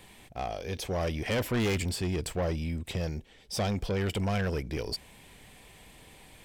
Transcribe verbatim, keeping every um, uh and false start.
Uh, it's why you have free agency. It's why you can sign players to minor league deals.